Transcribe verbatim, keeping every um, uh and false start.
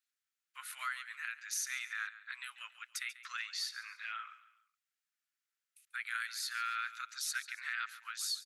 before I even had to say that, I knew what would take place, and um, the guys, uh, I thought the second half was